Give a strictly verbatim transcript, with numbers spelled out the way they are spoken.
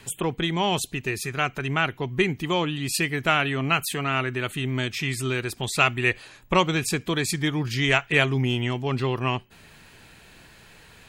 Il nostro primo ospite si tratta di Marco Bentivogli, segretario nazionale della Fimcisl, responsabile proprio del settore siderurgia e alluminio. Buongiorno.